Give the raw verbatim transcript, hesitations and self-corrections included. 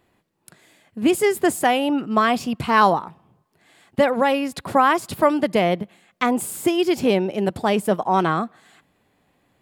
This is the same mighty power that raised Christ from the dead and seated him in the place of honor